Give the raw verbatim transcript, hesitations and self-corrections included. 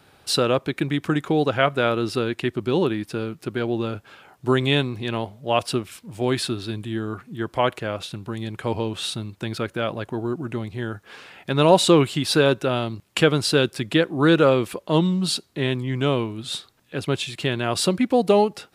setup, it can be pretty cool to have that as a capability to to be able to bring in, you know, lots of voices into your, your podcast and bring in co-hosts and things like that, like we're, we're doing here. And then also he said, um, Kevin said to get rid of ums and you knows as much as you can. Now, some people don't